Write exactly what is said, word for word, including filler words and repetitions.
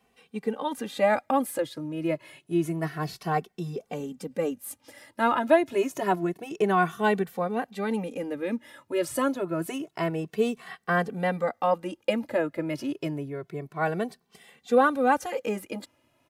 You can also share on social media using the hashtag E A Debates. Now, I'm very pleased to have with me in our hybrid format, joining me in the room, we have Sandro Gozzi, M E P and member of the IMCO committee in the European Parliament. Joan Baratta is in